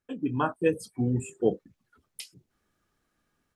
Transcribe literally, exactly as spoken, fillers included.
When the market goes up,